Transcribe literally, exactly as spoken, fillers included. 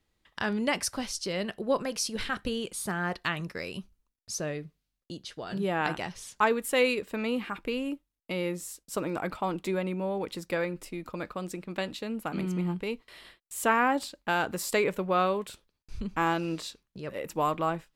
Um, next question. What makes you happy, sad, angry? So each one, yeah, I guess. I would say for me, happy is something that I can't do anymore, which is going to Comic Cons and conventions. That makes mm. me happy. Sad, uh, the state of the world and yep. its wildlife.